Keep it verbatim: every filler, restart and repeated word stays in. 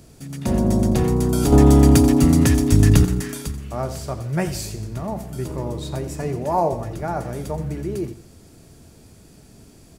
That's amazing, no? Because I say, wow, my God, I don't believe.